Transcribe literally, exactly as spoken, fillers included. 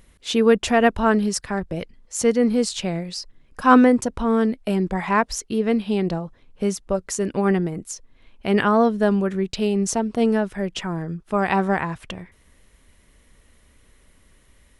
She would tread upon his carpet, sit in his chairs, comment upon, and perhaps even handle his books and ornaments, and all of them would retain something of her charm forever after.